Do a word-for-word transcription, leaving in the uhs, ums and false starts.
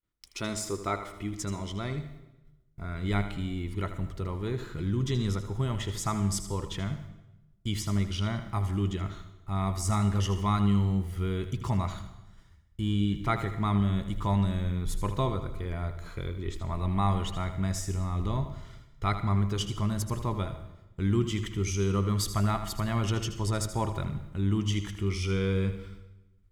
często tak w piłce nożnej, jak i w grach komputerowych, ludzie nie zakochują się w samym sporcie i w samej grze, a w ludziach, a w zaangażowaniu w ikonach. I tak jak mamy ikony sportowe, takie jak gdzieś tam Adam Małysz, tak, Messi, Ronaldo, tak mamy też ikony sportowe. Ludzi, którzy robią wspania- wspaniałe rzeczy poza sportem. Ludzi, którzy